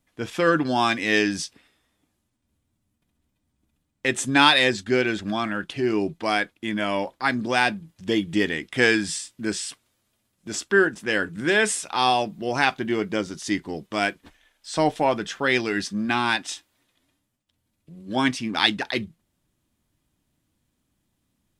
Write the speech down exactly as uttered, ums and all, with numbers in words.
The third one is, it's not as good as one or two, but, you know, I'm glad they did it because this, the spirit's there. This, I'll, we'll have to do a Does It sequel, but so far the trailer's not wanting, I, I,